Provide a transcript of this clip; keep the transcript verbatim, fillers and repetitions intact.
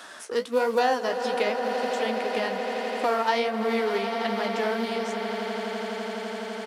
It were well that ye gave me to drink again, for I am weary, and my journey is